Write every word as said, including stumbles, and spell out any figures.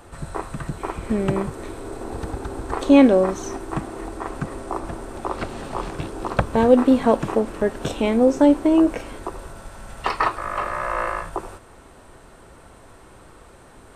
Hmm. Candles. That would be helpful for candles, I think.